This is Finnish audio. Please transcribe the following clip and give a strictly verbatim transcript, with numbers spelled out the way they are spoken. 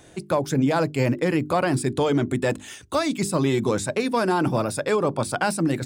leikkauksen jälkeen eri karenssitoimenpiteet kaikissa liigoissa, ei vain N H L:ssä, Euroopassa, S M-liigassa,